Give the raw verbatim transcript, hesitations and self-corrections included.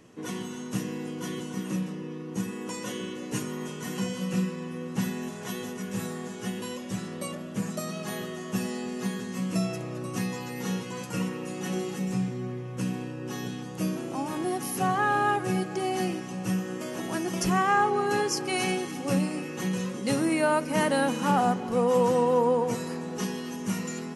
Gave way, New York had her heart broke.